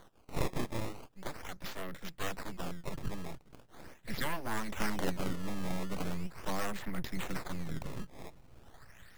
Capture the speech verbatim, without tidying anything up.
this episode is brought to you by Lumo. If you're a long-time gamer, you know that I'm far from a T-system leader.